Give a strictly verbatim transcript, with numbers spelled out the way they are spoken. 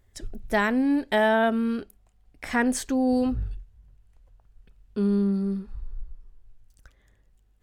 Dann ähm, kannst du mh,